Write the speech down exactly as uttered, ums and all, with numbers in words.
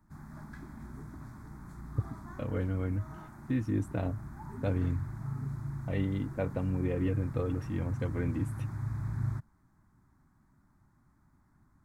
Ah, bueno, bueno. Sí, sí, está, está bien. Ahí tartamudearías en todos los idiomas que aprendiste.